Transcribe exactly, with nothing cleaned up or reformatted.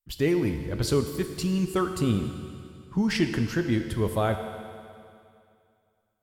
Daily, episode fifteen thirteen. Who should contribute to a five